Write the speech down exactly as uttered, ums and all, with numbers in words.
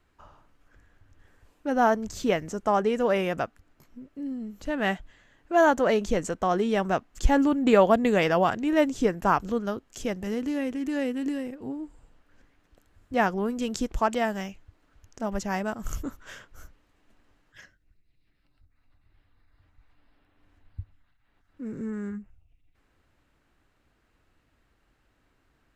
เวลาเขียนสตอรี่ตัวเองแบบอืมใช่ไหมเวลาตัวเองเขียนสตอรี่ยังแบบแค่รุ่นเดียวก็เหนื่อยแล้วอะนี่เล่นเขียนสามรุ่นแล้วเขียนไปเรื่อยๆเรื่อยๆเรื่อยๆอู้อยากรู้จริงๆคิดพล็อตยังไงลองมาใช้บ้างอืม